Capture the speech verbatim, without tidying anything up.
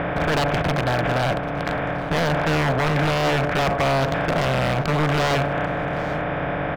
straight up to think about that. Yeah, so OneDrive, Dropbox, uh, Google Drive.